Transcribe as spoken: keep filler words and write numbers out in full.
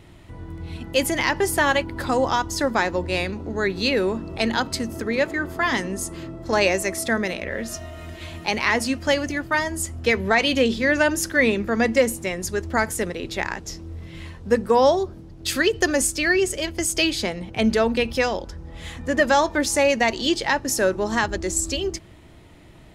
It's an episodic co-op survival game where you and up to three of your friends play as exterminators. And as you play with your friends, get ready to hear them scream from a distance with proximity chat. The goal? Treat the mysterious infestation and don't get killed. The developers say that each episode will have a distinct